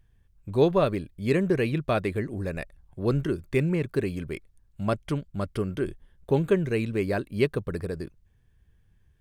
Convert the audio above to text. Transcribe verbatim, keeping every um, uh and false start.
கோவாவில் இரண்டு ரயில் பாதைகள் உள்ளன, ஒன்று தென்மேற்கு ரயில்வே மற்றும் மற்றொன்று கொங்கன் ரயில்வேயால் இயக்கப்படுகிறது.